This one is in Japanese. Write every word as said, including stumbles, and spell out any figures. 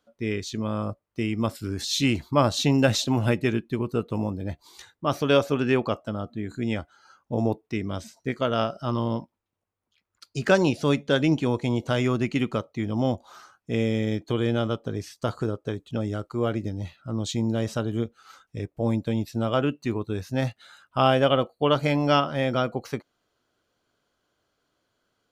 ってしまっていますし、まあ信頼してもらえてるっていうことだと思うんでね、まあそれはそれで良かったなというふうには思っています。だから、あの、いかにそういった臨機応変に対応できるかっていうのも、えー、トレーナーだったりスタッフだったりっていうのは役割でね、あの信頼される、えー、ポイントにつながるっていうことですね。はい。だからここら辺が、えー、外国籍